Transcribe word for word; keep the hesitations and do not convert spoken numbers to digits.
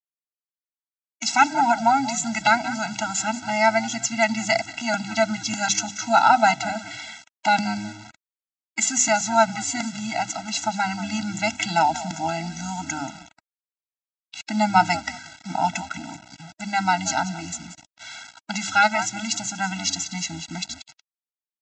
Ich fand nur heute Morgen diesen Gedanken so interessant, naja, wenn ich jetzt wieder in diese App gehe und wieder mit dieser Struktur arbeite, dann ist es ja so ein bisschen wie, als ob ich von meinem Leben weglaufen wollen würde. Ich bin dann mal weg im Autopiloten, bin dann mal nicht anwesend. Und die Frage ist, will ich das oder will ich das nicht? Und ich möchte